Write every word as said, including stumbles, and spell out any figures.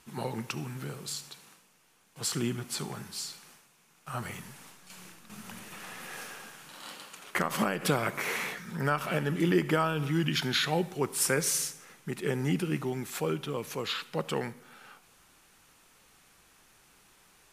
morgen tun wirst. Aus Liebe zu uns. Amen. Karfreitag. Nach einem illegalen jüdischen Schauprozess mit Erniedrigung, Folter, Verspottung